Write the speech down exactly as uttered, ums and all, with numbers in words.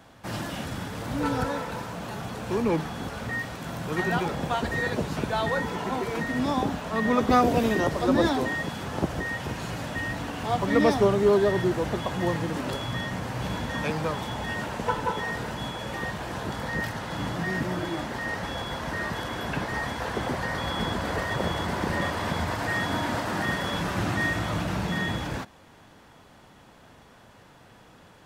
Tunog. Alam ko bakit sila nagsisigawan. Nagulat nga ako kanina, paglabas ko. Paglabas ko, nag-yoga ako dito, pagtakbuhan ko dito. Time down.